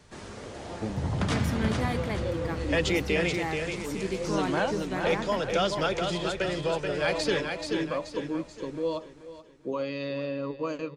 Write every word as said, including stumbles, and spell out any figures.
Personalità eclettica. How'd you get down here? Si dedicò alle più svariate. It kind of does, mate, because you've just been involved in an accident. accident.